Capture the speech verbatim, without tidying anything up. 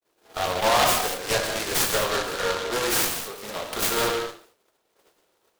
uh, lost that yet to be discovered that are really, you know, preserved